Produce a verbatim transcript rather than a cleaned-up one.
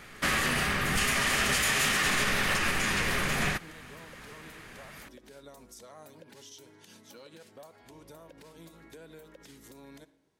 دلم تنگ باشه جای بد بودم با این دل دیوونه